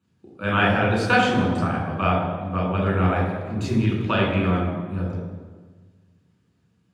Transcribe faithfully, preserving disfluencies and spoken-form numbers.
And I had a discussion one time about about whether or not I could continue to play beyond, you know, the